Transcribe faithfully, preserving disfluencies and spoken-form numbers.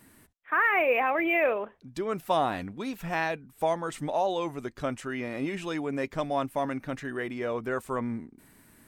Hi, how are you? Doing fine. We've had farmers from all over the country, and usually when they come on Farm and Country Radio, they're from